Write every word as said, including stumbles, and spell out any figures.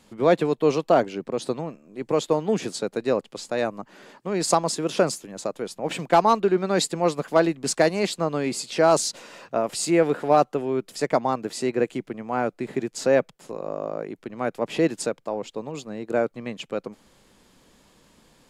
Убивать его тоже так же. И просто, ну, и просто он учится это делать постоянно. Ну и самосовершенствование, соответственно. В общем, команду Luminosity можно хвалить бесконечно, но и сейчас э, все выхватывают, все команды, все игроки понимают их рецепт э, и понимают вообще рецепт того, что нужно, и играют не меньше. Поэтому